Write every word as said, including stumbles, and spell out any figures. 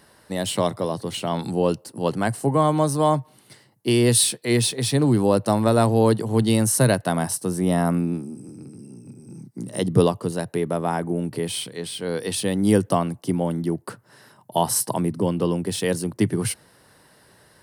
ilyen sarkalatosan volt, volt megfogalmazva, és, és, és én úgy voltam vele, hogy, hogy én szeretem ezt az ilyen egyből a közepébe vágunk, és, és, és nyíltan kimondjuk azt, amit gondolunk és érzünk, tipikus